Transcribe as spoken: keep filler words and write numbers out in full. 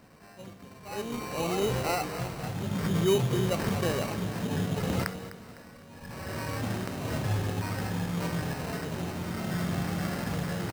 On est à studio universitaire.